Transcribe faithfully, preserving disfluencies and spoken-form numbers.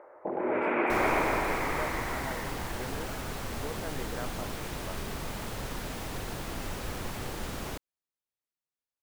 gozan de gran participación.